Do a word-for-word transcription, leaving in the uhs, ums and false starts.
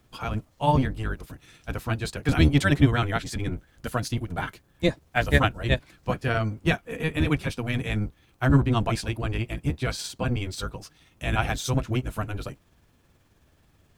piling all your gear at the front, at the front just because I mean you turn the canoe around, you're actually sitting in the front seat with the back, yeah, as the yeah. front, right? Yeah. But um, yeah, it, and it would catch the wind. And I remember being on Bice Lake one day, and it just spun me in circles, and I had so much weight in the front, and I'm just like,